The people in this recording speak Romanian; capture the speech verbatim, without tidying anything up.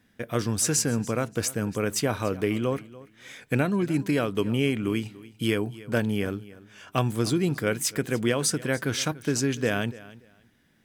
ajunsese împărat peste împărăția Haldeilor, în anul dintâi al domniei lui, eu, Daniel, am văzut din cărți că trebuiau să treacă șaptezeci de ani